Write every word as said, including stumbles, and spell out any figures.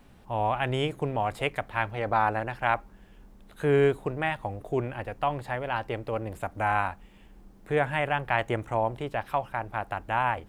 อ๋ออันนี้คุณหมอเช็คกับทางพยาบาลแล้วนะครับคือคุณแม่ของคุณอาจจะต้องใช้เวลาเตรียมตัวหนึ่งสัปดาห์เพื่อให้ร่างกายเตรียมพร้อมที่จะเข้าการผ่าตัดได้